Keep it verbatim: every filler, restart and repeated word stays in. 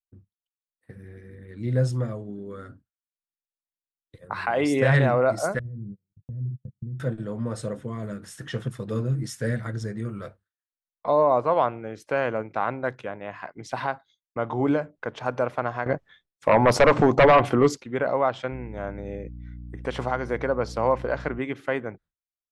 آه، ليه لازمة أو يعني حقيقي يعني او يستاهل لا؟ يستاهل يستاهل التكلفة اللي هم صرفوها على استكشاف الفضاء ده، يستاهل حاجة زي دي ولا لأ؟ اه طبعا يستاهل. انت عندك يعني ح- مساحة مجهولة كانش حد يعرف عنها حاجة، فهم صرفوا طبعا فلوس كبيرة قوي عشان يعني يكتشفوا حاجة زي كده، بس هو في الآخر بيجي بفايدة.